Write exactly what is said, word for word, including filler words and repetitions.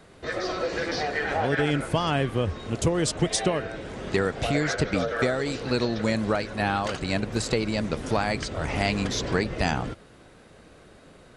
Holiday in five, uh, notorious quick starter. There appears to be very little wind right now at the end of the stadium. The flags are hanging straight down.